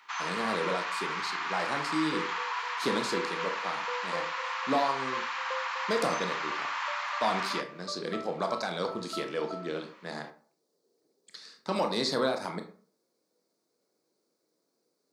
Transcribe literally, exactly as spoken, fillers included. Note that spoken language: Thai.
ง่ายๆเลยเวลาเขียนหนังสือหลายท่านที่เขียนหนังสือเขียนบทความนะฮะลองไม่ต่อไปไหนดูครับตอนเขียนหนังสืออันนี้ผมรับประกันเลยว่าคุณจะเขียนเร็วขึ้นเยอะเลยนะฮะทั้งหมดนี้ใช้เวลาทำ